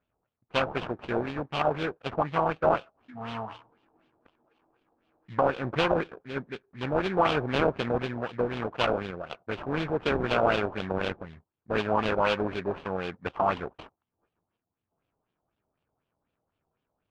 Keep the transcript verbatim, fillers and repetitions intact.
Practice will kill you, deposit, or something like that. Wow. But until they, the, the Native Hawaiians American, they didn't, they didn't require any of that. The Queens, what they were now is American. They wanted all these additional deposits.